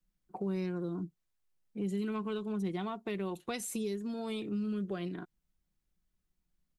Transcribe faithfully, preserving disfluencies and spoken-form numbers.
Acuerdo. Ese sí no me acuerdo cómo se llama, pero pues sí es muy, muy buena.